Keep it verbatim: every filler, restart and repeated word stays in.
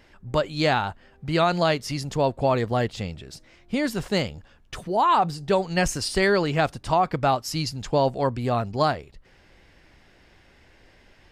But yeah, Beyond Light Season twelve quality of life changes. Here's the thing. T W A Bs don't necessarily have to talk about Season twelve or Beyond Light.